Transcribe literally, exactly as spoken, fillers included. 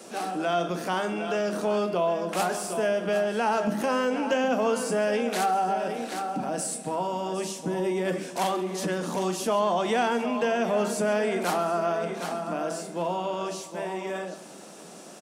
لبخند خدا بسته به لبخند حسین پس باش به آنچه خوشایند حسین پس باش به